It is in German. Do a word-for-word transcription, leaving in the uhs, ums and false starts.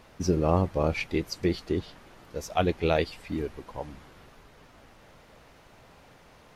Gisela war stets wichtig, dass alle gleich viel bekommen.